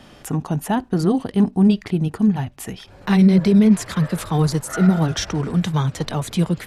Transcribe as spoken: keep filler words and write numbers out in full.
zum Konzertbesuch im Uniklinikum Leipzig. Eine demenzkranke Frau sitzt im Rollstuhl und wartet auf die Rückkehr.